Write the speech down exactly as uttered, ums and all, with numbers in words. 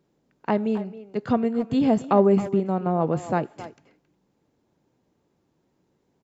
I mean, the community has always been on our side.